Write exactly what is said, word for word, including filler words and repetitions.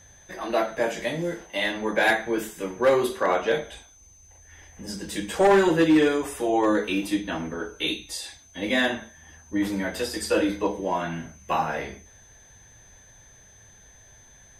I'm Doctor Patrick Engler, and we're back with the ROSE project. This is the tutorial video for etude number eight. And again, we're using the Artistic Studies Book one by